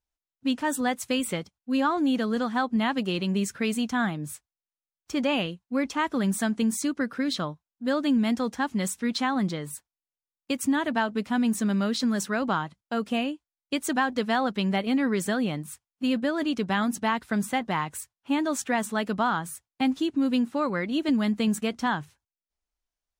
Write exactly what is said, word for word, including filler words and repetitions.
Because let's face it, we all need a little help navigating these crazy times. Today, we're tackling something super crucial, building mental toughness through challenges. It's not about becoming some emotionless robot, okay? It's about developing that inner resilience, the ability to bounce back from setbacks, handle stress like a boss, and keep moving forward even when things get tough.